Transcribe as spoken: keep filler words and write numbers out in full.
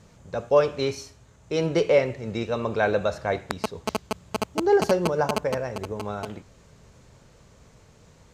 The point is, in the end, hindi ka maglalabas kahit piso. Kung dala sa'yo mo, wala kang pera, hindi ko ma...